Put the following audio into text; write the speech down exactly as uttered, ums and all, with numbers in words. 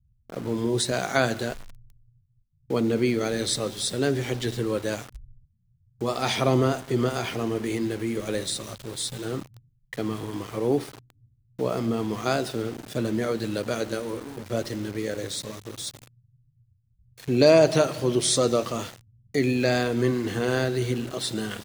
أبو موسى عاد والنبي عليه الصلاة والسلام في حجة الوداع، وأحرم بما أحرم به النبي عليه الصلاة والسلام كما هو معروف. وأما معاذ فلم يعد إلا بعد وفاة النبي عليه الصلاة والسلام. لا تأخذ الصدقة إلا من هذه الأصناف.